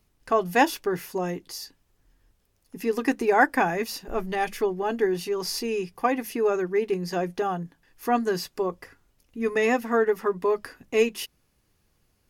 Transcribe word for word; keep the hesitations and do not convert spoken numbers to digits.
called Vesper flights. If you look at the archives of Natural Wonders, you'll see quite a few other readings I've done from this book. You may have heard of her book, H.